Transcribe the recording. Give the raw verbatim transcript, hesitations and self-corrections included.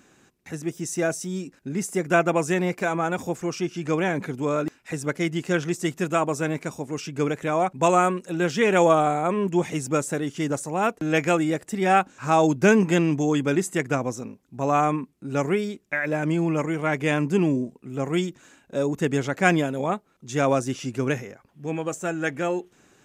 حزبێکی سیاسی لیستێکدا دەبەزێنێت کە ئەمانە خۆفرۆشێکی گەورەیان کردووە، حیزبەکەی دیکەش لیستێک تر دابەزێنێت کە خۆفرۆشی گەورەکراوە، بەڵام لە ژێرەوە ئەم دوو حیزبە سەرەکیەی دەسەڵات لەگەڵ یەکتریا هاودەنگن بۆی بە لیستێک دابەزن، بەڵام لە ڕووی ئەعلامی و لە ڕووی ڕاگەیاندن و لە ڕووی وتەبێژەکانیانەوە جیاوازێکی گەورە هەیە. بۆ مەبەستە لەگەڵ